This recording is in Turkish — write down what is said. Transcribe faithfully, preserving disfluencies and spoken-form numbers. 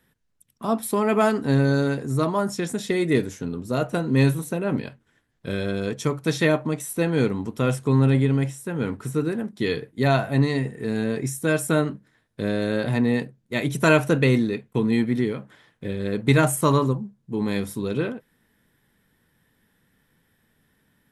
Abi sonra ben e, zaman içerisinde şey diye düşündüm. Zaten mezun senem ya. E, çok da şey yapmak istemiyorum. Bu tarz konulara girmek istemiyorum. Kısa dedim ki ya hani e, istersen e, hani ya iki tarafta belli konuyu biliyor. E, biraz salalım bu mevzuları.